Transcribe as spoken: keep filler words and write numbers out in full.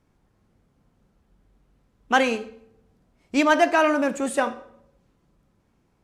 మరి ఈ మధ్యకాలంలో మేము చూసాం,